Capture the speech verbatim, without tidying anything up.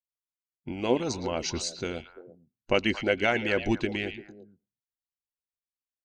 но размашисто. Под их ногами, обутыми